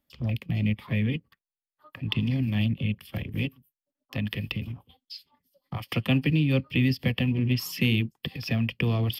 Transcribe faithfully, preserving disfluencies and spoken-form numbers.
like nine eight five eight, continue nine eight five eight, then continue. After continue, your previous pattern will be saved seventy-two hours